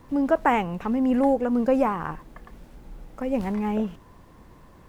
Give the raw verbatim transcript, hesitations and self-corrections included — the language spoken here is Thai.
มึงก็แต่งทำให้มีลูกแล้วมึงก็หย่าก็อย่างนั้นไง